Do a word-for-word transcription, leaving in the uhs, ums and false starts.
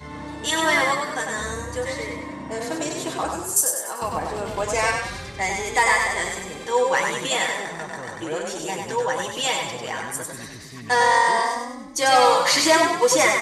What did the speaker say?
因为我可能就是呃分别去好几次，然后把这个国家呃这些大大小小的景点都玩一遍，呃旅游体验都玩一遍这个样子，呃就时间不限，